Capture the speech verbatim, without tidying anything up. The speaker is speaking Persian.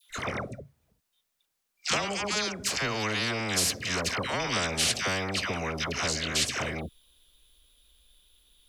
در مقابل تئوری نسبیت عام اینشتین که مورد پذیرش‌ترین